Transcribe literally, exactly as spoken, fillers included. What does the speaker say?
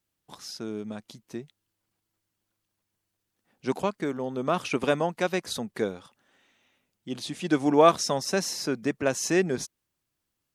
force m'a quitté. Je crois que l'on ne marche vraiment qu'avec son cœur. Il suffit de vouloir sans cesse se déplacer, ne